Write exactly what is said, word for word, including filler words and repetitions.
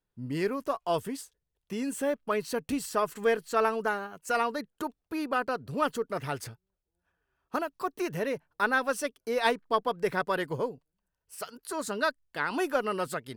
मेरो त अफिस तिन सय पैँसट्ठी सफ्टवेयर चलाउँदा चलाउँदै टुप्पीबाट धुवाँ छुट्न थाल्छ। हन कति धेरै अनावश्यक एआई पपअप देखा परेको हौ! सन्चोसँग कामै गर्न नसकिने!